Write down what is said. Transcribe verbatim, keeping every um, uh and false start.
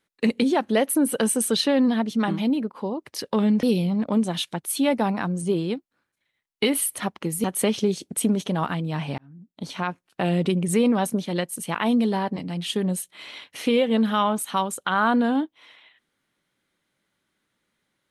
Ich habe letztens, es ist so schön, habe ich in meinem Mhm. Handy geguckt und den, unser Spaziergang am See ist, habe gesehen, tatsächlich ziemlich genau ein Jahr her. Ich habe äh, den gesehen, du hast mich ja letztes Jahr eingeladen in dein schönes Ferienhaus, Haus Ahne.